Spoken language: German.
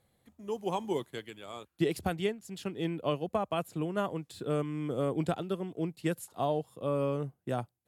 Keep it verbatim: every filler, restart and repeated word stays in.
Gibt ein Nobu Hamburg, ja genial. Die expandieren, sind schon in Europa, Barcelona und ähm, äh, unter anderem und jetzt auch äh, ja,